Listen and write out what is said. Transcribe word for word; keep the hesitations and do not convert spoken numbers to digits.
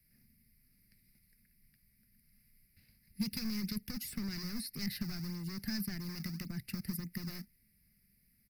የኬንያ ጀቶች ሶማሊያ ውስጥ የአሸባብን ይዞታ ዛሬ መደብደባቸው ተዘገበ።